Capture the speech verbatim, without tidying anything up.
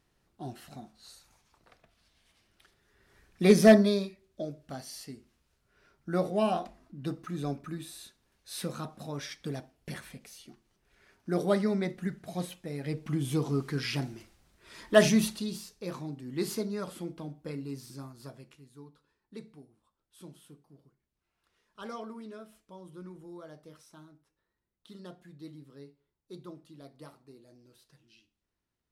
en France. Les années ont passé. Le roi, de plus en plus, se rapproche de la perfection. Le royaume est plus prospère et plus heureux que jamais. La justice est rendue, les seigneurs sont en paix les uns avec les autres, les pauvres sont secourus. Alors Louis neuf pense de nouveau à la Terre Sainte qu'il n'a pu délivrer et dont il a gardé la nostalgie.